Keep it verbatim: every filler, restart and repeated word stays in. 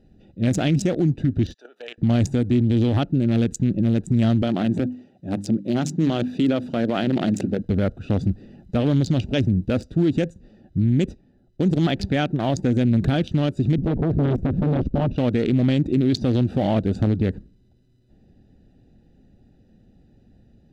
Er ist eigentlich der untypischste Weltmeister, den wir so hatten in den letzten, in den letzten Jahren beim Einzel. Er hat zum ersten Mal fehlerfrei bei einem Einzelwettbewerb geschossen. Darüber müssen wir sprechen. Das tue ich jetzt mit unserem Experten aus der Sendung Kaltschneuzig, mit Dirk Hofmeister von der Sportschau, der im Moment in Östersund vor Ort ist. Hallo Dirk.